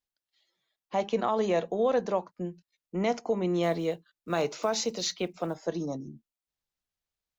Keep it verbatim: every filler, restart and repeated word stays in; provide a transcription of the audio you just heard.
Hy kin allegear oare drokten net kombinearje mei it foarsitterskip fan 'e feriening.